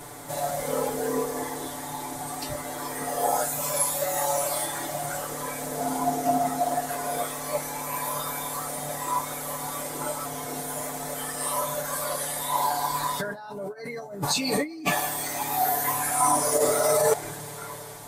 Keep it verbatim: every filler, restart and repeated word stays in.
Turn on the radio and T V.